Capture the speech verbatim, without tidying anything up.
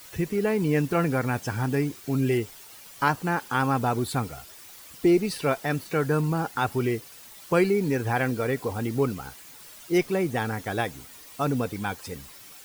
स्थितिलाई नियन्त्रण गर्न चाहँदै उनले आफ्ना आमाबाबुसँग पेरिस र एम्स्टर्डममा आफूले पहिले निर्धारण गरेको हनिमुनमा एक्लै जानका लागि अनुमति माग्छिन्।